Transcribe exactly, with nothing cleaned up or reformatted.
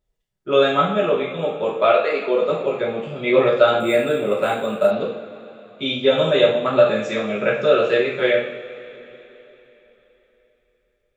Lo demás me lo vi como por partes y cortos porque muchos amigos lo estaban viendo y me lo estaban contando y ya no me llamó más la atención. El resto de la serie fue